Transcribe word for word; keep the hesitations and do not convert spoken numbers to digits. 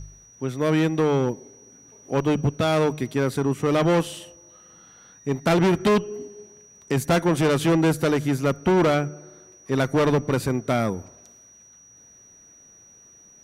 Pues no habiendo otro diputado que quiera hacer uso de la voz, en tal virtud está a consideración de esta legislatura el acuerdo presentado.